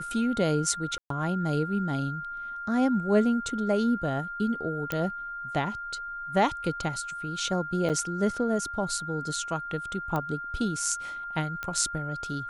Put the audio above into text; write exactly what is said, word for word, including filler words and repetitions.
few days which I may remain, I am willing to labor in order that that catastrophe shall be as little as possible destructive to public peace and prosperity.